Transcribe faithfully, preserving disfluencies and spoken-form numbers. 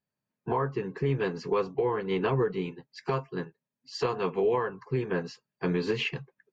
Martin Clemens was born in Aberdeen, Scotland, son of Warren Clemens, a musician.